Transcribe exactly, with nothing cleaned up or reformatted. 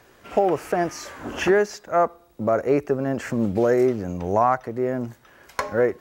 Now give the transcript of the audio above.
Pull the fence just up about an eighth of an inch from the blade and lock it in right